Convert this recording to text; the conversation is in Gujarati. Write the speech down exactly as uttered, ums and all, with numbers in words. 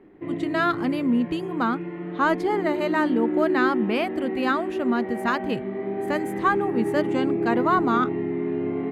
સૂચના અને મીટિંગમાં હાજર રહેલા લોકોના બે તૃતીયાંશ મત સાથે સંસ્થાનું વિસર્જન કરવામાં